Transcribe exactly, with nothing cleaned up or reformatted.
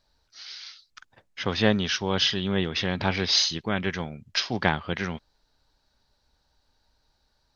首先你说是因为有些人他是习惯这种触感和这种